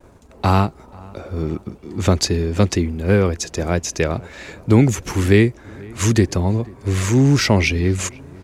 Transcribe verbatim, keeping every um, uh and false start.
à euh, vingt et une heures, et cetera, et cetera. Donc vous pouvez vous détendre, vous changer, vous